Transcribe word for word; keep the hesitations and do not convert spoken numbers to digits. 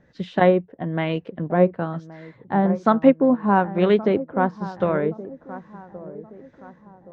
to shape and make and break us. And some people have really deep crisis stories.